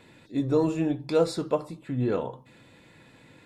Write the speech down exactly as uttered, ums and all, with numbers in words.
et dans une classe particulière.